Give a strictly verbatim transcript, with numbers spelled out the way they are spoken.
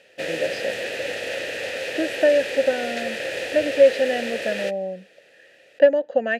میرسه. دوستای خوبم، مدیتیشن امروزمون به ما کمک